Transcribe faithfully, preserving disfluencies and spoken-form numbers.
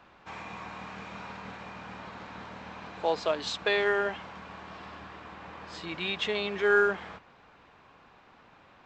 Full size spare, C D changer,